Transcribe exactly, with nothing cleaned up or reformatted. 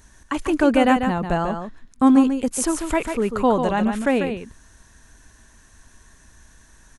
I think I'll get up now, Belle. Only it's so frightfully cold that I'm afraid.